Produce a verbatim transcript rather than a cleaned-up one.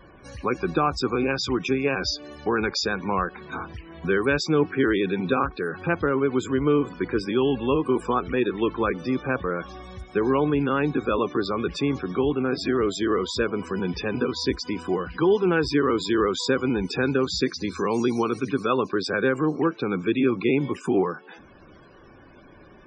like the dots of a S or J S, or an accent mark. There was no period in Doctor Pepper. It was removed because the old logo font made it look like D Pepper. There were only nine developers on the team for GoldenEye zero zero seven for Nintendo sixty-four. GoldenEye zero zero seven Nintendo sixty-four, only one of the developers had ever worked on a video game before.